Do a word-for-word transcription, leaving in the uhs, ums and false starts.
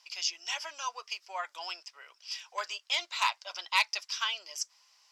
because you never know what people are going through, or the impact of an act of kindness